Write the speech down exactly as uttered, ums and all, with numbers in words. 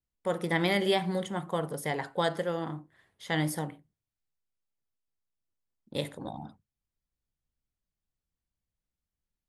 porque también el día es mucho más corto, o sea, a las cuatro ya no hay sol. Y es como,